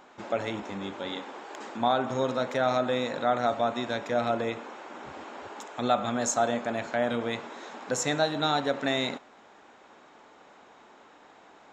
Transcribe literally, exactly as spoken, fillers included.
पढ़ाई थींदी पई है। माल ढोर दा क्या हाल है, राढ़ आबादी दा क्या हाल है। अल्लाह भावें सारे कने खैर हुए। दसेंदा जो ना अज अपने